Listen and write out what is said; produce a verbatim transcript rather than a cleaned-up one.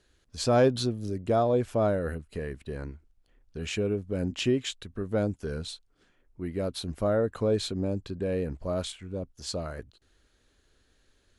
The sides of the galley fire have caved in. There should have been cheeks to prevent this. We got some fire clay cement today and plastered up the sides.